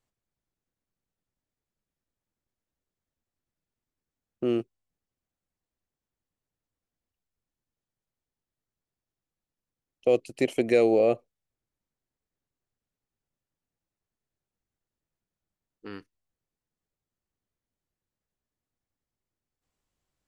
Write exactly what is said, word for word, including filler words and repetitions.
مم. تقعد تطير في الجو، اه. مم.